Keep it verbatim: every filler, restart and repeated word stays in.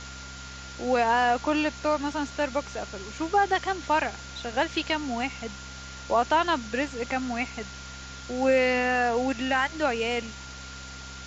وكل بتوع مثلا ستاربكس قفلوا. وشوف بقى ده كام فرع شغال فيه كام واحد، وقطعنا برزق كام واحد، و... واللي عنده عيال